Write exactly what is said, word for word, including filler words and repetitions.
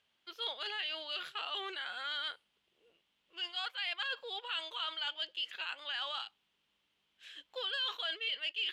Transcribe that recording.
สุเวลาอยู่กับเขานะมึงก็ใจมากกูพังความรักมากี่ครั้งแล้วอ่ะกูเลือกคนผิดมากี่